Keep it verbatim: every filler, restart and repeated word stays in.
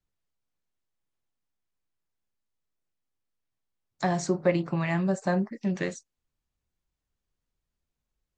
Ah, súper, y como eran bastantes, entonces,